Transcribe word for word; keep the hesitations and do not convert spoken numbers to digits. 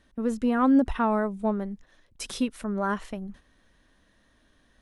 It was beyond the power of woman to keep from laughing.